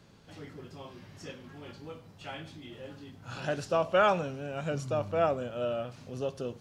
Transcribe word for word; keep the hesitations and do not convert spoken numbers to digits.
Three-quarter time, seven points. What changed for you? How did you? I had to stop fouling, man. I had to stop fouling. Uh, was up to